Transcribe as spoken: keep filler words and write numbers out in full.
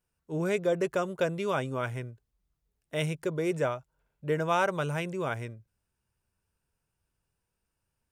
उहे गॾु कमु कंदियूं आयूं आहिनि ऐं हिक ॿिए जा ॾिण वार मल्हाईंदियूं आहिनि।